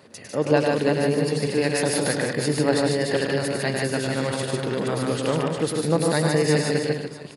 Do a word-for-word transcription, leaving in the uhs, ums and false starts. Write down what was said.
Od lat organizacyjnie coś takiego jak Salsoteka, gdzie właśnie te pedagogickie tańce zawsze na moście kultury u nas goszczą. Noc tańca jest